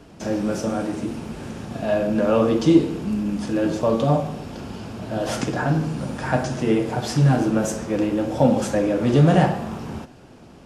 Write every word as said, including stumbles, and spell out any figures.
هذه مسؤوليتي نعوهتي سلاج فلطة سكت عن حتى كحبسينا زماسك قليلا بخوم مستعجل بجمرة